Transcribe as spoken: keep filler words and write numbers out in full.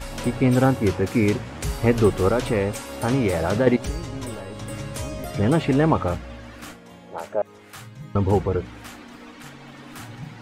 ही केंद्रांत येतकीर हे दोतोराचे आनी येरादारीचे दिसलें नाशिल्लें म्हाका नाका अनुभव परत